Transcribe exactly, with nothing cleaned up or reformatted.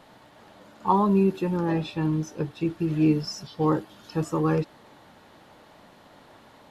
All new generations of G P Us support tessellation.